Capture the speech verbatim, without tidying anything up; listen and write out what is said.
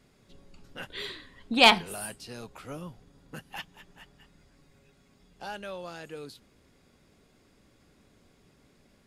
Yes. Will I tell Crow? I know why those